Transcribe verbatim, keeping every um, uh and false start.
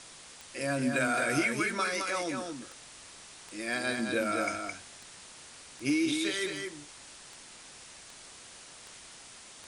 and uh, he was my elder, and uh, he saved